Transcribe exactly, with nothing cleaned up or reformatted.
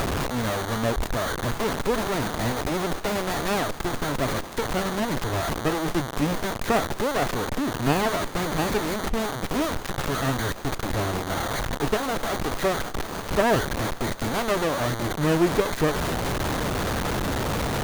you know, remote start. Like, yeah, forty grand, and even saying that now, it still sounds like a shit ton of money to us, but it was a decent truck. Still that's what it is. Now that same package, you can't get for under sixty thousand dollars. It's almost like the truck starts at sixty. I know they'll argue, well, we've got trucks